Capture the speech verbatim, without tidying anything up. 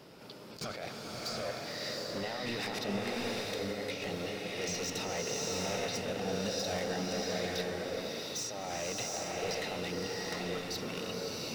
Okay, so now you have to look at the direction this is tied in. Notice that on this diagram, the right side is coming towards me.